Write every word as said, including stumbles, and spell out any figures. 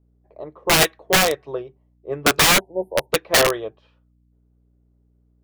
and cried quietly in the darkness of the carriage.